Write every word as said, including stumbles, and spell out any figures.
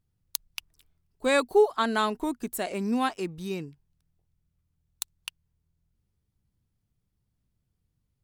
Kwaku anankoro kita enyiwa ebien.